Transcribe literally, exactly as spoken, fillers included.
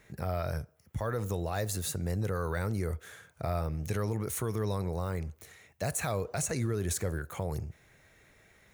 uh, part of the lives of some men that are around you, um, that are a little bit further along the line. That's how, that's how you really discover your calling.